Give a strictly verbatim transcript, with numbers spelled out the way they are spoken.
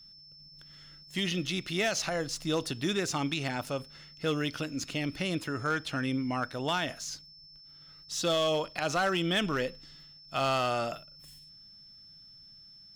Fusion G P S hired Steele to do this on behalf of Hillary Clinton's campaign through her attorney, Mark Elias. So, as I remember it, uh,